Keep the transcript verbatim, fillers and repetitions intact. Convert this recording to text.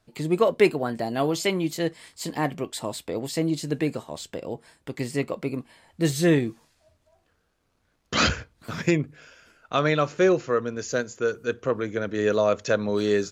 Because we've got a bigger one down now. We'll send you to St Adbrooke's Hospital. We'll send you to the bigger hospital because they've got bigger... The zoo. I mean, I mean, I feel for them in the sense that they're probably going to be alive ten more years